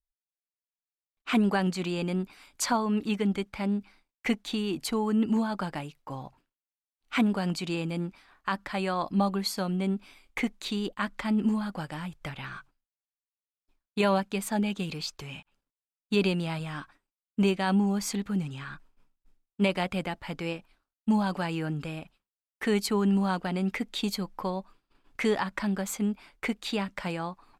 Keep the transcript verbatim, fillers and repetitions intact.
한광주리에는 처음 익은 듯한 극히 좋은 무화과가 있고 한광주리에는 악하여 먹을 수 없는 극히 악한 무화과가 있더라. 여호와께서 내게 이르시되 예레미야야 네가 무엇을 보느냐? 내가 대답하되 무화과이온데 그 좋은 무화과는 극히 좋고 그 악한 것은 극히 악하여